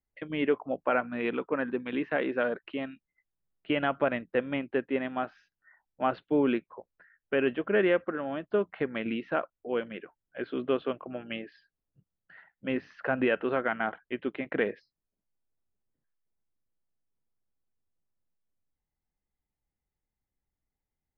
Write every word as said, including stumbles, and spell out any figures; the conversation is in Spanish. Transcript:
que miro como para medirlo con el de Melissa y saber quién, quién aparentemente tiene más, más público. Pero yo creería por el momento que Melissa o Emiro. Esos dos son como mis, mis candidatos a ganar. ¿Y tú quién crees?